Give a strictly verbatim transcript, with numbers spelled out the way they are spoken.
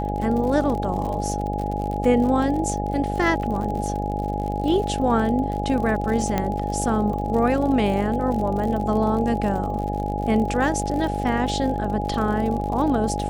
and little dolls, thin ones and fat ones, each one to represent some royal man or woman of the long ago, and dressed in a fashion of a time almost